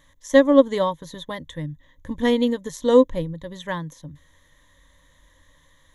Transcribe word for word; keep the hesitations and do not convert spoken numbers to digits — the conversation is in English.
Several of the officers went to him, complaining of the slow payment of his ransom.